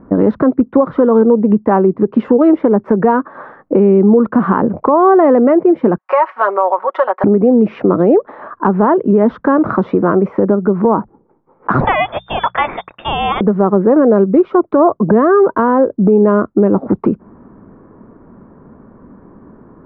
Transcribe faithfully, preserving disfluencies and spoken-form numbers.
יש כאן פיתוח של אוריינות דיגיטלית וקישורים של הצגה אה, מול קהל. כל האלמנטים של הכיף והמעורבות של התלמידים נשמרים, אבל יש כאן חשיבה מסדר גבוה. הדבר הזה ונלביש אותו גם על בינה מלאכותית.